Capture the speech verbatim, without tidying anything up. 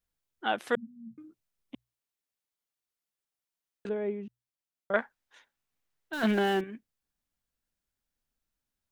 Uh, for and then